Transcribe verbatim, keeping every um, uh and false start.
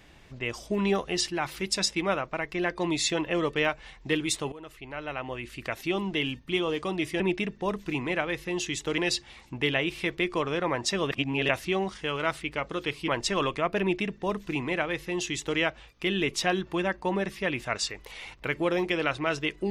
de junio es la fecha estimada para que la Comisión Europea dé el visto bueno final a la modificación del pliego de condiciones emitir por primera vez en su historia de la I G P Cordero Manchego, de Indicación Geográfica Protegida Manchego, lo que va a permitir por primera vez en su historia que el lechal pueda comercializarse. Recuerden que de las más de un